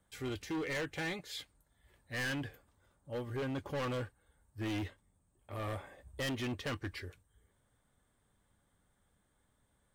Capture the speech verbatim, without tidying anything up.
For the two air tanks, and over here in the corner the uh, engine temperature.